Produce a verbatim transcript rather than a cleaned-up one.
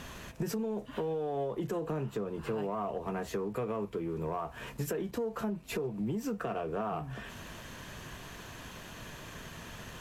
でその伊藤館長に今日はお話を伺うというのは、はい、実は伊藤館長自らが、